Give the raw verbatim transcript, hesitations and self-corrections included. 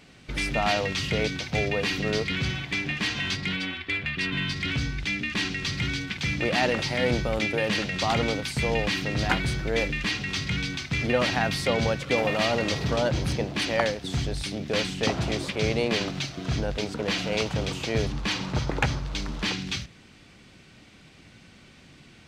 Style and shape the whole way through. We added herringbone thread to the bottom of the sole for max grip. You don't have so much going on in the front, it's going to tear. It's just you go straight to your skating and nothing's going to change on the shoe.